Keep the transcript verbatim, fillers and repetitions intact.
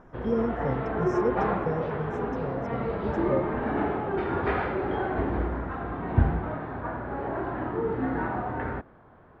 The elephant has slipped and fell against the talisman of each book.